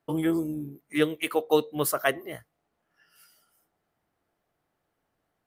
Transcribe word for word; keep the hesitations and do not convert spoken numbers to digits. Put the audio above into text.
Yung yung iko-quote mo sa kanya.